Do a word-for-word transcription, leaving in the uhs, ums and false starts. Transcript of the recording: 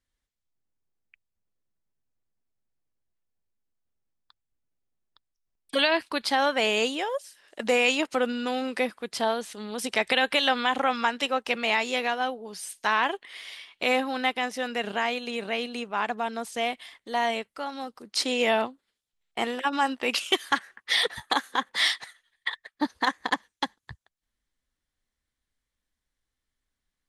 Solo he escuchado de ellos, de ellos, pero nunca he escuchado su música. Creo que lo más romántico que me ha llegado a gustar es una canción de Riley, Riley Barba, no sé, la de Como cuchillo en la mantequilla.